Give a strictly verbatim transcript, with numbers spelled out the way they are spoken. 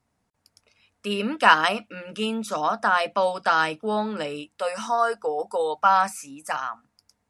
點解唔見左大埔大光里對開嗰個巴士站